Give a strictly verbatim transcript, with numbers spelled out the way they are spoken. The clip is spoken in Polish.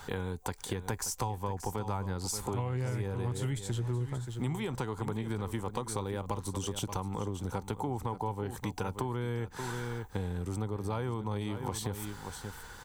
e, takie tekstowe opowiadania ze swojej kariery. Oczywiście, że były. Nie mówiłem tego chyba nigdy na Viva Talks, ale ja bardzo dużo czytam różnych artykułów naukowych, literatury, e, różnego rodzaju, no i właśnie w,